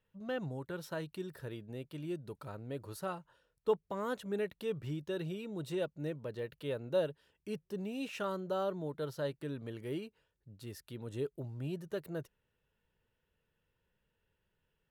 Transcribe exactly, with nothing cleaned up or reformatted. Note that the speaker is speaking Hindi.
मैं मोटरसाइकिल खरीदने के लिए दुकान में घुसा तो पाँच मिनट के भीतर ही मुझे अपने बजट के अंदर इतनी शानदार मोटरसाइकिल मिल गई जिसकी मुझे उम्मीद तक न थी।